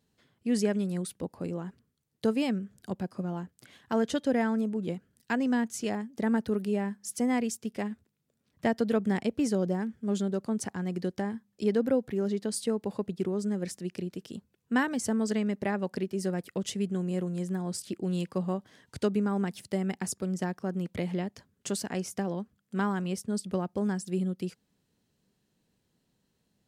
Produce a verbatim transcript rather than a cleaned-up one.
ju zjavne neuspokojila. To viem, opakovala. Ale čo to reálne bude? Animácia, dramaturgia, scenaristika? Táto drobná epizóda, možno dokonca anekdota, je dobrou príležitosťou pochopiť rôzne vrstvy kritiky. Máme samozrejme právo kritizovať očividnú mieru neznalosti u niekoho, kto by mal mať v téme aspoň základný prehľad, čo sa aj stalo. Malá miestnosť bola plná zdvihnutých